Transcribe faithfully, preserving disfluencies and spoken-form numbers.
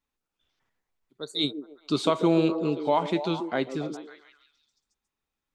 Tipo assim, tu sofre um, um corte e tu, aí tu